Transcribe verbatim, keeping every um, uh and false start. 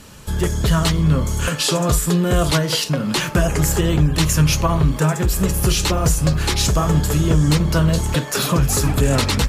Keine Chancen errechnen. Battles gegen dich sind spannend, da gibt's nichts zu spaßen. Spannend wie im Internet getrollt zu werden.